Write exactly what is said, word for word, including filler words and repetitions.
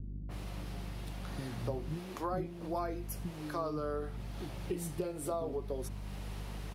The bright white color stands out with those